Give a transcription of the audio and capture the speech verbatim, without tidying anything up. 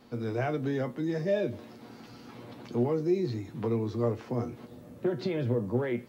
And it had to be up in your head. It wasn't easy, but it was a lot of fun. Your teams were great